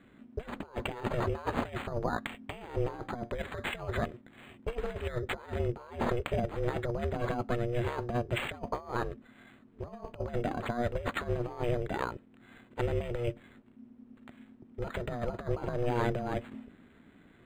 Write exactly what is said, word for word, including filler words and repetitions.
This podcast is not safe for work and not appropriate for children. Even if you're driving by some kids and you have the windows open and you have the, the show on, roll up the windows or at least turn the volume down. And then maybe look at their, look their mother in the eye and be like,